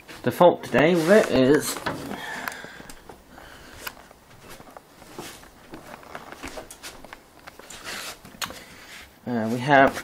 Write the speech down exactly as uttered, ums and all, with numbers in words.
The fault today with it is uh, we have